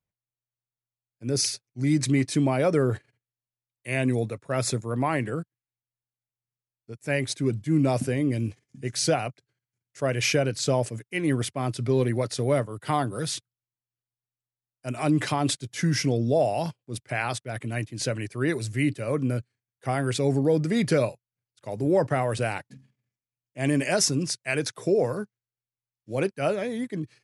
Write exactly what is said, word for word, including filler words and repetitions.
And this leads me to my other annual depressive reminder that thanks to a do nothing and accept, try to shed itself of any responsibility whatsoever, Congress, an unconstitutional law was passed back in nineteen seventy-three. It was vetoed, and the Congress overrode the veto. It's called the War Powers Act. And in essence, at its core, what it does, you can